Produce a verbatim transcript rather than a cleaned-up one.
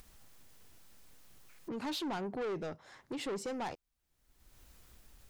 嗯，它是蛮贵的。你首先买